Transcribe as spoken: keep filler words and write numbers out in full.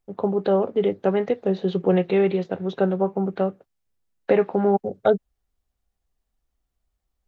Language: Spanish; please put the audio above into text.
el computador directamente, pues se supone que debería estar buscando para computador. Pero como, ah,